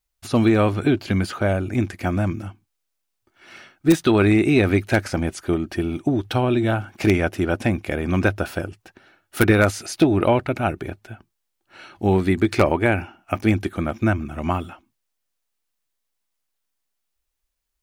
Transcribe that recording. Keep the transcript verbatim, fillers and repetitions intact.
som vi av utrymmesskäl inte kan nämna. Vi står i evig tacksamhetsskuld till otaliga kreativa tänkare inom detta fält för deras storartade arbete, och vi beklagar att vi inte kunnat nämna dem alla.